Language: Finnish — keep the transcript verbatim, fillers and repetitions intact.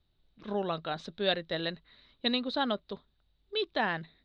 rullan kanssa pyöritellen. Ja niin kuin sanottu, mitään